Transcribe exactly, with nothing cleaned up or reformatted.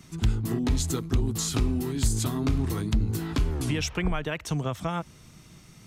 Wo ist der Blut, wo ist am Rind? Wir springen mal direkt zum Refrain.